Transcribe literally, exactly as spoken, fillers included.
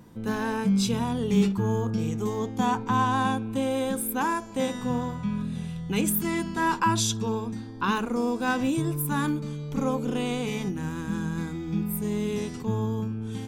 Tatxaleko edota ate zateko, naiz eta asko arro gabiltzan progrenantzeko.